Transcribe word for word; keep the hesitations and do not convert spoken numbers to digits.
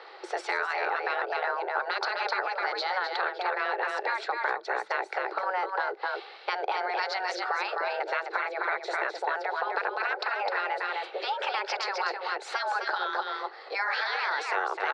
necessarily about, you know, you know, I'm not talking about religion, I'm talking about a spiritual practice, that component of, and, and religion is great, if that's part of your practice, that's wonderful, but what I'm talking about is being connected to what some would call your higher self,